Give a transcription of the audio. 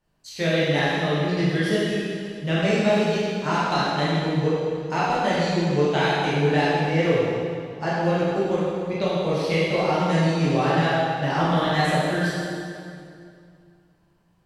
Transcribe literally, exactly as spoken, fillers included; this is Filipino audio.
Australian National University na may mahigit apat na libong botante mula Enero at walumpu't-pitong porsyento ang naniniwala na ang mga nasa first